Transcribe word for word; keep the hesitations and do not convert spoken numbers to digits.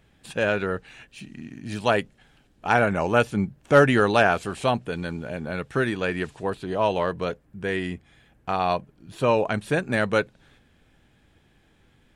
said, or she's like, I don't know, less than thirty or less or something, and, and, and a pretty lady, of course, they all are, but they, uh, so I'm sitting there, but